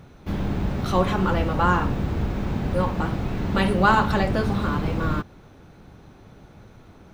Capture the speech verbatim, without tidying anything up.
เขาทำอะไรมาบ้างนึกออกปะหมายถึงว่าคาแรคเตอร์เขาหาอะไรมา